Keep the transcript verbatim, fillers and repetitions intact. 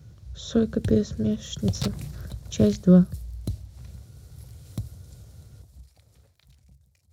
сойка пересмешница часть два